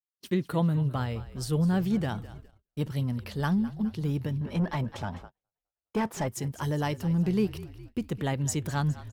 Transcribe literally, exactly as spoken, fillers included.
Willkommen bei Sona Vida. Wir bringen Klang und Leben in Einklang. Derzeit sind alle Leitungen belegt. Bitte bleiben Sie dran